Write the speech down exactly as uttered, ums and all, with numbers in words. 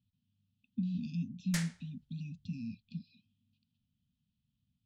di biblioteche.